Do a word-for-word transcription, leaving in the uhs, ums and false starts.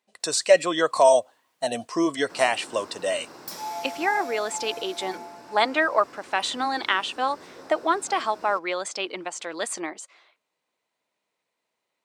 to schedule your call and improve your cash flow today. If you're a real estate agent, lender, or professional in Asheville that wants to help our real estate investor listeners,